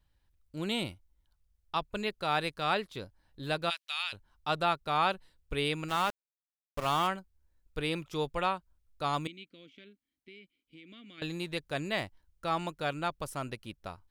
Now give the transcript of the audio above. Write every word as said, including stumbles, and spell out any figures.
उ'नें अपने कार्यकाल च लगातार अदाकार प्रेम नाथ, प्राण, प्रेम चोपड़ा, कामिनी कौशल ते हेमा मालिनी दे कन्नै कम्म करना पसंद कीता।